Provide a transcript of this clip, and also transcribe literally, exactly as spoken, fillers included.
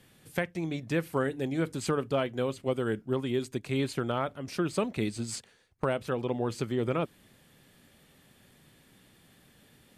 affecting me different, and then you have to sort of diagnose whether it really is the case or not. I'm sure some cases perhaps are a little more severe than others.